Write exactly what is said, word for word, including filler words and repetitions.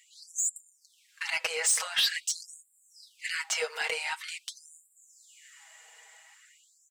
Дорогие слушатели, Радио Мария в Литве.